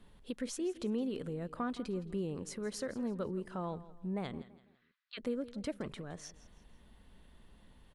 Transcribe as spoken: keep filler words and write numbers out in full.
He perceived immediately a quantity of beings who were certainly what we call men, yet they looked different to us.